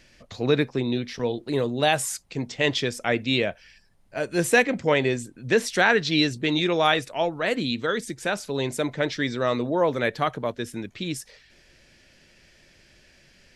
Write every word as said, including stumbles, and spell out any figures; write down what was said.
politically neutral, you know, less contentious idea. Uh, the second point is this strategy has been utilized already very successfully in some countries around the world. And I talk about this in the piece.